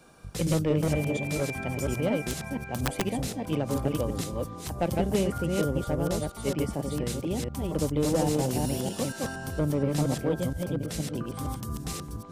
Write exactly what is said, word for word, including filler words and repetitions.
en donde dejaremos un nuevas ideas, la música y la voz del locutor. A partir de este todos los sábados de diez a seis del día por W A Radio México, donde veremos la huella y el positivismo.